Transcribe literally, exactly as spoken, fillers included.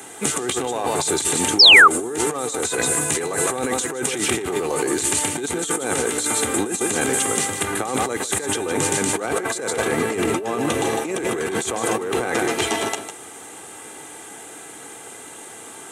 personal office system to offer word processing, electronic spreadsheet capabilities, business graphics, list management, complex scheduling, and graphics editing in one integrated software package.